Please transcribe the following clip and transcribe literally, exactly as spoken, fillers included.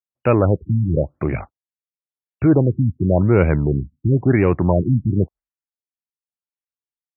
tällä hetkellä luvattuja. Pyydämme kiittämään myöhemmin ja kirjautumaan internet